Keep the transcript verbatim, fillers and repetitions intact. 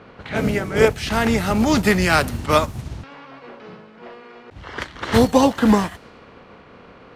کەمی ئەمەوێ پیشانی هەموو دنیات بە. ئۆ باوکمە